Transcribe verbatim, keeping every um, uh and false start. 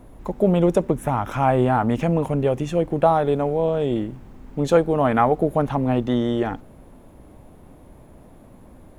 ก็กูไม่รู้จะปรึกษาใครอ่ะมีแค่มึงคนเดียวที่ช่วยกูได้เลยนะเว้ยมึงช่วยกูหน่อยนะว่ากูควรทำไงดีอ่ะ